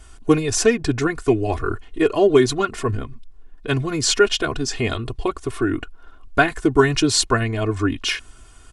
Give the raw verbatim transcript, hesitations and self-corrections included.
When he essayed to drink the water, it always went from him, and when he stretched out his hand to pluck the fruit, back the branches sprang out of reach.